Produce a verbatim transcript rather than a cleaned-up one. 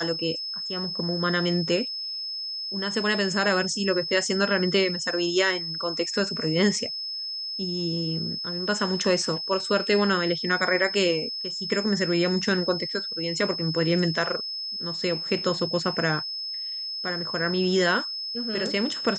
a lo que hacíamos como humanamente, una se pone a pensar a ver si lo que estoy haciendo realmente me serviría en contexto de supervivencia. Y a mí me pasa mucho eso. Por suerte, bueno, elegí una carrera que, que sí creo que me serviría mucho en un contexto de supervivencia porque me podría inventar, no sé, objetos o cosas para, para mejorar mi vida. Pero sí Ujú. hay muchas personas